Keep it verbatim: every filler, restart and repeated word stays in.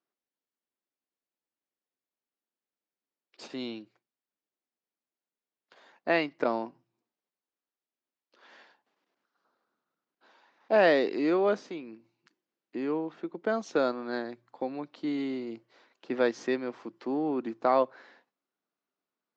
Sim. É, então. É, eu assim, eu fico pensando, né, como que que vai ser meu futuro e tal.